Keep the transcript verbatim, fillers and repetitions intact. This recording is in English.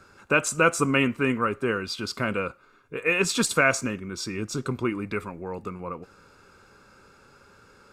that's that's the main thing right there. It's just kind of, it's just fascinating to see. It's a completely different world than what it was.